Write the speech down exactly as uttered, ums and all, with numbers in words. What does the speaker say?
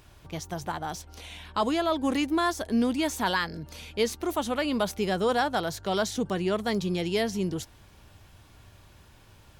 aquestes dades. Avui a l'Algoritmes, Núria Salan. És professora i investigadora de l'Escola Superior d'Enginyeries Industrials